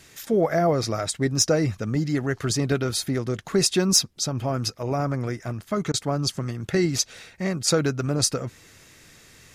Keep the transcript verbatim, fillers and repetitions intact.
four hours last Wednesday, the media representatives fielded questions, sometimes alarmingly unfocused ones from M Ps, and so did the Minister of